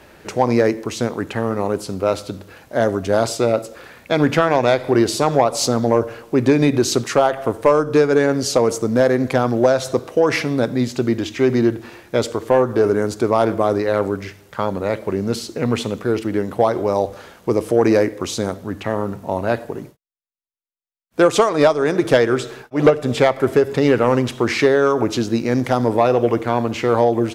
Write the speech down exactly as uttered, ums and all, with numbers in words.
twenty-eight percent return on its invested average assets. And return on equity is somewhat similar. We do need to subtract preferred dividends, so it's the net income less the portion that needs to be distributed as preferred dividends divided by the average common equity. And this Emerson appears to be doing quite well with a forty-eight percent return on equity. There are certainly other indicators. We looked in Chapter fifteen at earnings per share, which is the income available to common shareholders.